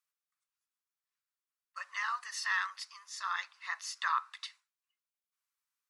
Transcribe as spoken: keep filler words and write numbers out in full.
But now the sounds inside have stopped.